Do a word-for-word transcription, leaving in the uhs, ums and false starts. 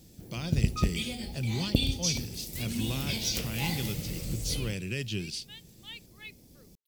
By their teeth, and white pointers have large triangular teeth with serrated edges.